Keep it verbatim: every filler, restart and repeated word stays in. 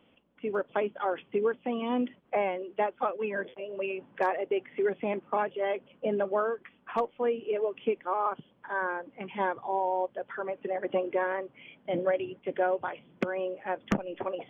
to replace our sewer sand, and that's what we are doing. We've got a big sewer sand project in the works. Hopefully it will kick off um, and have all the permits and everything done and ready to go by spring of twenty twenty-six.